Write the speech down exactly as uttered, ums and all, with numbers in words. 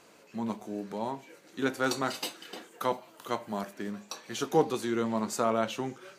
Monacóba, illetve ez már Cap, Cap Martin. És a Côte d'Azurön van a szállásunk,